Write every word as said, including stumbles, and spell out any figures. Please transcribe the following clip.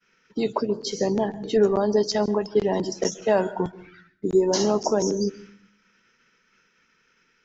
ry ikurikirana ry urubanza cyangwa ry irangiza ryarwo rireba n uwakoranye n